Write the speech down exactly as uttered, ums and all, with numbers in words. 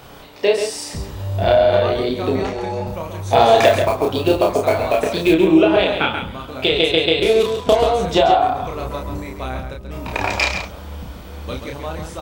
Test uh, iaitu uh, dah empat puluh tiga, empat puluh tiga dulu lah kan. Ha. Okay, okay, okay. Dia toja.